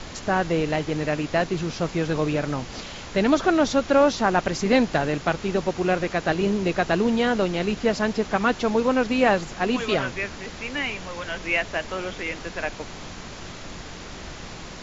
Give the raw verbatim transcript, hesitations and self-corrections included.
de la Generalitat y sus socios de gobierno. Tenemos con nosotros a la presidenta del Partido Popular de, Catalín, de Cataluña, doña Alicia Sánchez Camacho. Muy buenos días, Alicia. Muy buenos días, Cristina, y muy buenos días a todos los oyentes de la COPE.